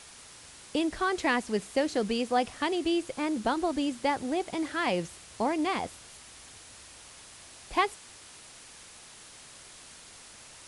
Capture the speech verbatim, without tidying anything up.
In contrast with social bees like honeybees and bumblebees that live in hives or nests. Pests